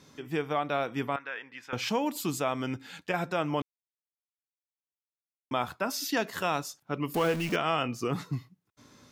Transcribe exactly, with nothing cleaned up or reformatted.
Wir waren da, wir waren da in dieser Show zusammen. Der hat da ein Monat gemacht. Das ist ja krass. Hat mir vorher nie geahnt. So.